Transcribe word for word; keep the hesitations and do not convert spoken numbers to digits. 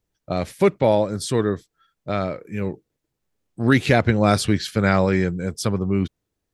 uh, football and sort of, uh, you know, recapping last week's finale and, and some of the moves